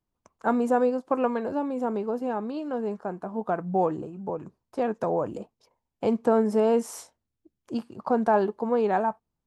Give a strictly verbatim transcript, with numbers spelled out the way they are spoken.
A mis amigos, por lo menos a mis amigos y a mí, nos encanta jugar voleibol, ¿cierto? Vole. Entonces, y con tal como ir a la